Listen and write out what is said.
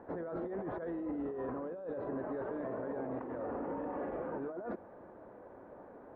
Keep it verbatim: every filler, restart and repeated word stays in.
Se va haciendo y ya hay eh, novedades de las investigaciones que se habían iniciado. El balance